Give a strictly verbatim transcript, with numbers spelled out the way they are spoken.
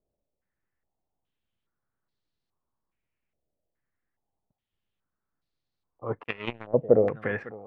Ok, no, pero pues